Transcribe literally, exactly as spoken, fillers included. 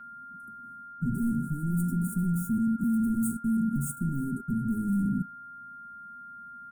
The enhanced function is an estimate of value.